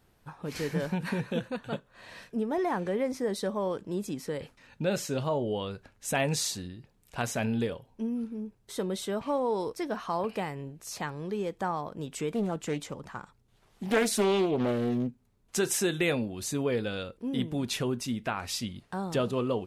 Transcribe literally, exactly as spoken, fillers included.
我觉得你们两个认识的时候你几岁？那时候我三十，他三六。嗯哼，什么时候这个好感强烈到你决定要追求他？应该说我们这次练舞是为了一部秋季大戏、嗯、叫做《漏